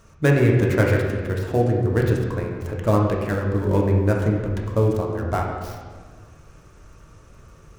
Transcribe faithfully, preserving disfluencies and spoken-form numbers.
Many of the treasure seekers holding the richest claims had gone to Caribou owning nothing but the clothes on their backs.